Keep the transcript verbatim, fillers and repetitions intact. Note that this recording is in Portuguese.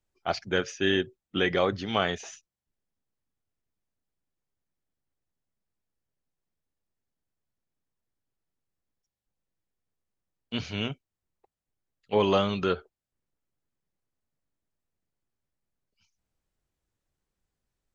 Acho que deve ser legal demais. Uhum. Holanda.